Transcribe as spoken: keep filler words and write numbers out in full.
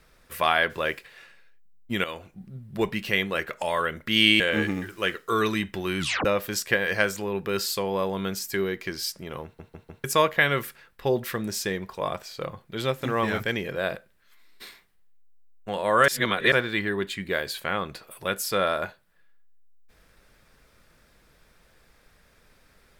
vibe, like, you know, what became like R and B, uh, mm-hmm. like early blues stuff is has a little bit of soul elements to it, because, you know, it's all kind of pulled from the same cloth. So there's nothing wrong yeah. with any of that. Well, all right, I'm excited to hear what you guys found. Let's uh